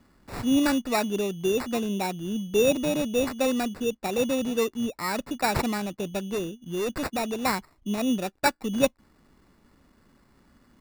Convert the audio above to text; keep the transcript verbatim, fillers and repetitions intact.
ಶ್ರೀಮಂತವಾಗಿರೋ ದೇಶಗಳಿಂದಾಗಿ ಬೇರೆ ಬೇರೆ ದೇಶಗಳ ಮಧ್ಯೆ ತಲೆದೋರಿರೋ ಈ ಆರ್ಥಿಕ ಅಸಮಾನತೆ ಬಗ್ಗೆ ಯೋಚಿಸಿದಾಗೆಲ್ಲ ನನ್ನ ರಕ್ತ ಕುದಿಯತ್ತೆ.